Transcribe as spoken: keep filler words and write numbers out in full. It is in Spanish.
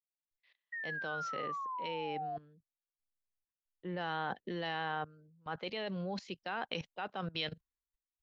Entonces, em, la, la materia de música está también.